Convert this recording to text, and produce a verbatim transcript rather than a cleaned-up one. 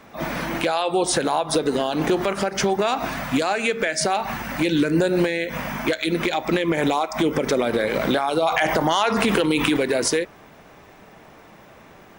क्या वो सैलाब ज़दगान के ऊपर खर्च होगा या ये पैसा ये लंदन में या इनके अपने महलात के ऊपर चला जाएगा। लिहाजा एतमाद की कमी की वजह से